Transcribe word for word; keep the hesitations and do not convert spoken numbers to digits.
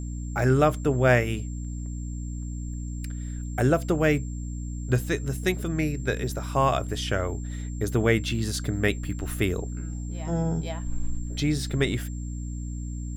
I love the way I love the way the th- the thing for me that is the heart of the show is the way Jesus can make people feel. Mm, yeah, mm. yeah. Jesus can make you. F-